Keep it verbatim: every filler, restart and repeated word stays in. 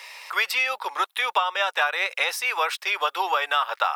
ક્વિજીયુક મૃત્યુ પામ્યા ત્યારે એસી વર્ષથી વધુ વયના હતા.